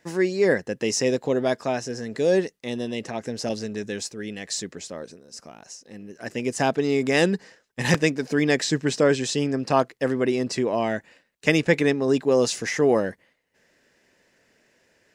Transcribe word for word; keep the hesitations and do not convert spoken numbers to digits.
every year that they say the quarterback class isn't good, and then they talk themselves into there's three next superstars in this class. And I think it's happening again. And I think the three next superstars you're seeing them talk everybody into are Kenny Pickett and Malik Willis for sure.